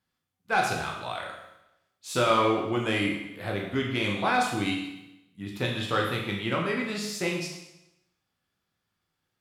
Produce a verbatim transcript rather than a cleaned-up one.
that's an outlier. So when they had a good game last week, you tend to start thinking, you know, maybe the Saints